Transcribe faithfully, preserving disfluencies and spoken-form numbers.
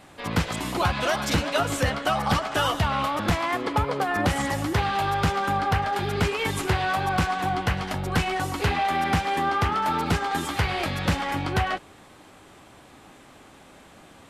quattro, cinque, sette, otto.